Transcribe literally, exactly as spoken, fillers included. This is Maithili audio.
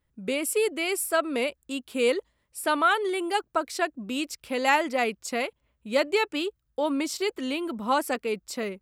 बेसी देशसबमे ई खेल समान लिंगक पक्षक बीच खेलायल जाइत छै, यद्यपि ओ मिश्रित लिंग भऽ सकैत छै।